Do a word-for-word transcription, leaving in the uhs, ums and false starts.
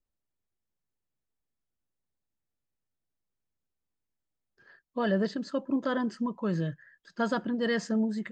Olha, deixa-me só perguntar antes uma coisa. Tu estás a aprender essa música